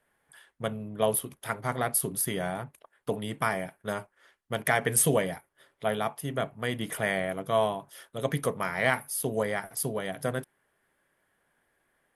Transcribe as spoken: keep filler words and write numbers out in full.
มันเราสุทางภาครัฐสูญเสียตรงนี้ไปอ่ะนะมันกลายเป็นสวยอ่ะรายรับที่แบบไม่ดีแคลร์แล้วก็แล้วก็ผิดกฎหมายอ่ะสวยอ่ะสวยอ่ะเจ้าหน้า